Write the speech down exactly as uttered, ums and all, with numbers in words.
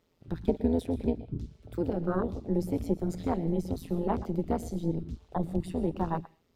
par quelques notions clés. Tout d'abord, le sexe est inscrit à la naissance sur l'acte d'état civil, en fonction des caractères